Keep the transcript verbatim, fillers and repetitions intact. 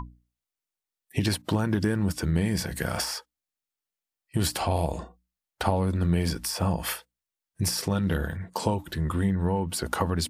He just blended in with the maze, I guess. He was tall, taller than the maze itself, and slender and cloaked in green robes that covered his